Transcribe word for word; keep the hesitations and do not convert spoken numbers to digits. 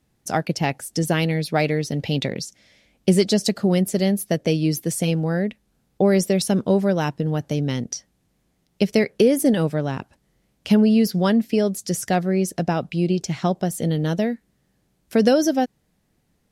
architects, designers, writers, and painters. Is it just a coincidence that they use the same word? Or is there some overlap in what they meant? If there is an overlap, can we use one field's discoveries about beauty to help us in another? For those of us